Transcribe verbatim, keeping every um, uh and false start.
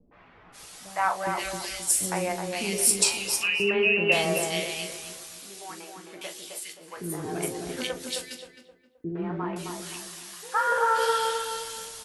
That was I had Tuesday, Wednesday morning to get with them. And am I?